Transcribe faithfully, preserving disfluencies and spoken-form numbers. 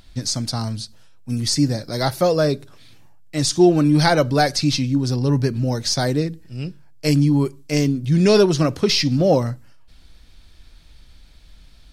sometimes when you see that. Like I felt like in school when you had a black teacher, you was a little bit more excited, mm-hmm. and you were, and you know that was going to push you more.